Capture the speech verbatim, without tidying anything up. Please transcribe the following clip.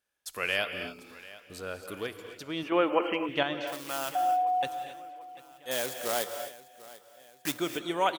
spread out, and it was a good week. Did we enjoy watching games from... Uh, yeah, it was great. Pretty good, but you're right.